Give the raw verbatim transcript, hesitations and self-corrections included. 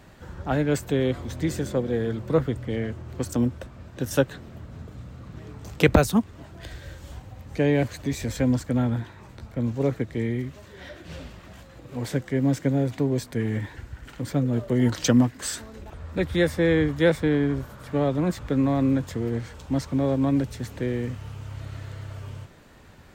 haga este, justicia sobre el profe que justamente te saca. ¿Qué pasó? Que haya justicia, o sea, más que nada, con el profe que, o sea, que más que nada estuvo este, usando de apoyo chamacos. De hecho ya se, ya se llevaba a denuncia, pero no han hecho, más que nada no han hecho este,